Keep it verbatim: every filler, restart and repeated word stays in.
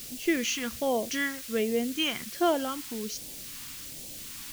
去世后之委员店特朗普